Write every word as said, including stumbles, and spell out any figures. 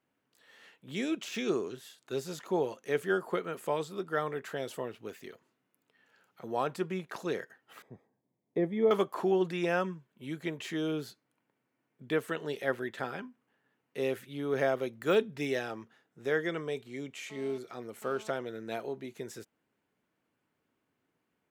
You choose, this is cool, if your equipment falls to the ground or transforms with you. I want to be clear. If you have a cool D M, you can choose differently every time. If you have a good D M, they're going to make you choose on the first time, and then that will be consistent.